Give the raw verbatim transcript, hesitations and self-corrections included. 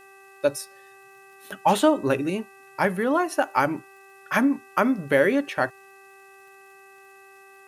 That's also lately I realized that I'm I'm I'm very attracted